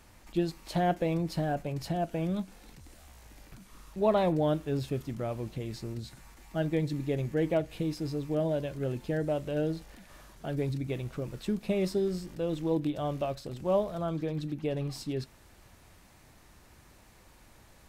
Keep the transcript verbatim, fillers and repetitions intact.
Just tapping, tapping, tapping. What I want is fifty Bravo cases. I'm going to be getting breakout cases as well. I don't really care about those. I'm going to be getting Chroma two cases. Those will be unboxed as well. And I'm going to be getting C S